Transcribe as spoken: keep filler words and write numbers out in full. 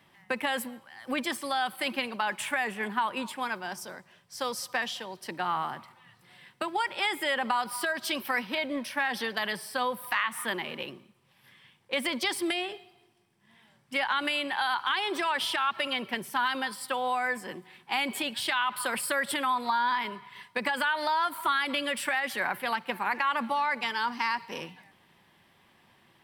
because we just love thinking about treasure and how each one of us are so special to God. But what is it about searching for hidden treasure that is so fascinating? Is it just me? I mean, uh, I enjoy shopping in consignment stores and antique shops or searching online because I love finding a treasure. I feel like if I got a bargain, I'm happy.